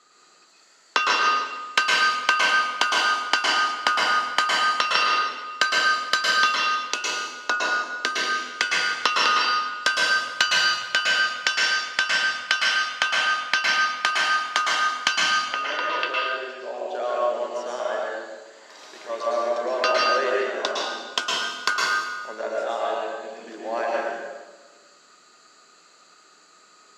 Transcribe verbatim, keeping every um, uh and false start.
On that side, it would be wider.